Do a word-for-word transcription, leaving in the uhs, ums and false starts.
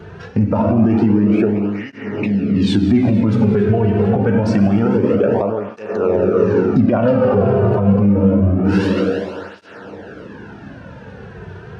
Et par contre, dès qu'il voit une furie, il se décompose complètement, il prend complètement ses moyens, et il a vraiment une tête euh, hyper laide, quoi. Enfin, euh,